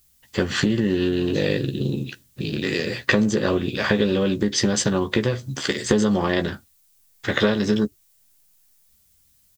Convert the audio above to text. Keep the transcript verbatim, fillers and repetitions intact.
كان في ال- ال- الكنز او الحاجه اللي هو البيبسي مثلا او كده في ازازه معينه. فاكرها الازازه؟